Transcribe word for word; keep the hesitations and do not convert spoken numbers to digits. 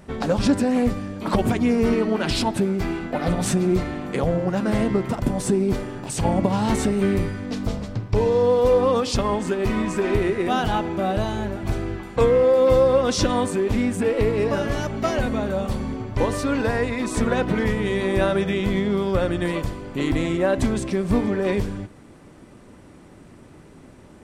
Alors j'étais accompagné, on a chanté, on a dansé, et on n'a même pas pensé à s'embrasser. Aux Champs-Élysées, aux Champs-Élysées, au soleil, sous la pluie, à midi ou à minuit, il y a tout ce que vous voulez.